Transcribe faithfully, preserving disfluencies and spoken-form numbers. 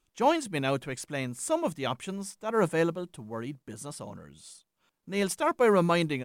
joins me now to explain some of the options that are available to worried business owners. Neil, start by reminding